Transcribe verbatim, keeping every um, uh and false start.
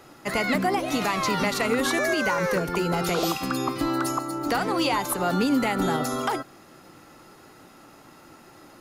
Tedd meg a legkíváncsibb mesehősök vidám történeteit. Tanulj játszva minden nap!